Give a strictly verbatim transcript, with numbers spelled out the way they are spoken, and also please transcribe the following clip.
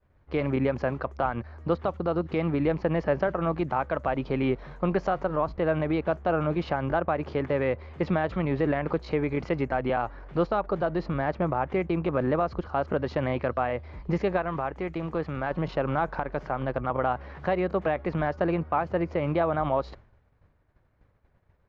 Kane Williamson कप्तान। दोस्तों आपको बता दूं केन विलियमसन ने सड़सठ रनों की धाकड़ पारी खेली है। उनके साथ साथ रॉस टेलर ने भी इकहत्तर रनों की शानदार पारी खेलते हुए इस मैच में न्यूजीलैंड को छह विकेट से जिता दिया। दोस्तों आपको बता दूं इस मैच में भारतीय टीम के बल्लेबाज कुछ खास प्रदर्शन नहीं कर पाए, जिसके कारण भारतीय टीम को इस मैच में शर्मनाक हार का सामना करना पड़ा। खैर ये तो प्रैक्टिस मैच था, लेकिन पाँच तारीख से इंडिया बनाम ऑस्ट्रेलिया